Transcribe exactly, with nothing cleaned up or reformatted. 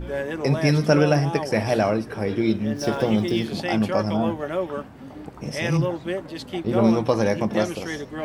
Entiendo tal vez la gente que se deja de lavar el cabello y en cierto momento dice como, ah, no pasa nada. Porque sí. Y lo mismo pasaría con rastas.